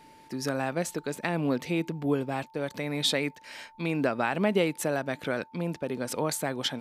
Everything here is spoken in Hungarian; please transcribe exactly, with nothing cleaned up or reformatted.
Tűz alá vesztük az elmúlt hét bulvár történéseit, mind a vármegyei celebekről, mind pedig az országosan